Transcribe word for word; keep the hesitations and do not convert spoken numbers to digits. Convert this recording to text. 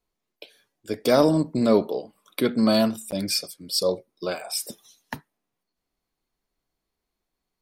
The gallant noble, good man thinks of himself last.